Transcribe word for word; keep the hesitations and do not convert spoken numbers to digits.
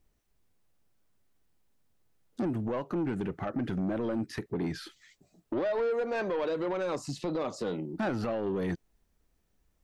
And welcome to the Department of Metal Antiquities, where we remember what everyone else has forgotten. As always.